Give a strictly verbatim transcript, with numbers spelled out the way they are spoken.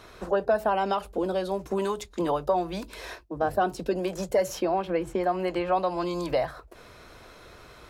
Je ne pourrais pas faire la marche pour une raison ou pour une autre qui n'aurait pas envie. On va faire un petit peu de méditation. Je vais essayer d'emmener les gens dans mon univers.